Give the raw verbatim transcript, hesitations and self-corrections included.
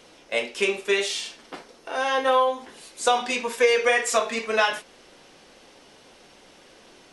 And Kingfish, I know some people favorite, some people not.